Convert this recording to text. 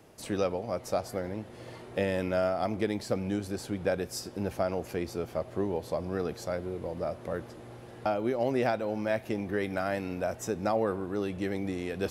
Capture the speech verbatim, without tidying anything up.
Street level at SaaS Learning, and uh, I'm getting some news this week that it's in the final phase of approval, so I'm really excited about that part. Uh, we only had O M E C in grade nine, and that's it. Now we're really giving the, the